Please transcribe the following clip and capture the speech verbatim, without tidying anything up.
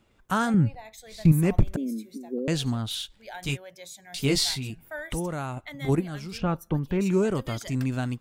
Αν συνέπτες μας και σχέση τώρα μπορεί να ζούσα τον τέλειο έρωτα, την ιδανική